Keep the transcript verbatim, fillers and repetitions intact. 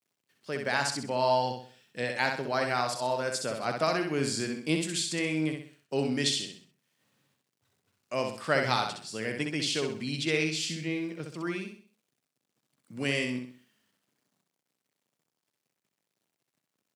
play basketball at the White House, all that stuff. I thought it was an interesting omission of Craig Hodges. Like, I think they showed B J shooting a three when